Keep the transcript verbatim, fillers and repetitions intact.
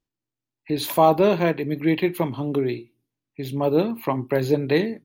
His father had immigrated from Hungary, his mother from present-day